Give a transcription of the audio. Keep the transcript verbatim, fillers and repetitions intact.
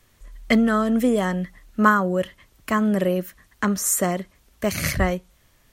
Yno yn fuan, mawr, ganrif, amser, dechrau.